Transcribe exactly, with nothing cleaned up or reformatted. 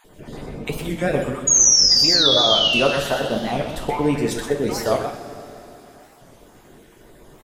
If you get a group here, uh, the other side of the map, totally just totally stuck.